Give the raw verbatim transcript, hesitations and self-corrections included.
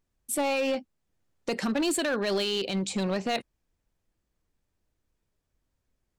say the companies that are really in tune with it